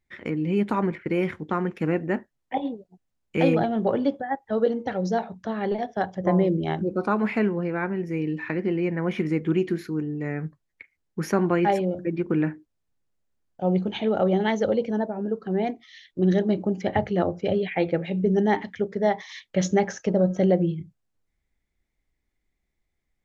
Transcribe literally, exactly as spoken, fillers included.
اللي هي طعم الفراخ وطعم الكباب ده. ايوه ايوه آه، ايوه، بقول لك بقى التوابل اللي انت عاوزاها حطها عليها ف... اه فتمام يعني. هيبقى طعمه حلو، هيبقى عامل زي الحاجات اللي هي النواشف زي الدوريتوس وال والسان بايتس ايوه، والحاجات دي كلها. او بيكون حلو قوي يعني. انا عايزه اقول لك ان انا بعمله كمان من غير ما يكون في اكله او في اي حاجه، بحب ان انا اكله كده كسناكس كده بتسلى بيها.